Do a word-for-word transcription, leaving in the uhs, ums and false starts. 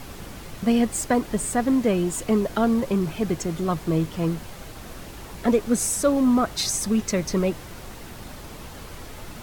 They had spent the seven days in uninhibited lovemaking, and it was so much sweeter to make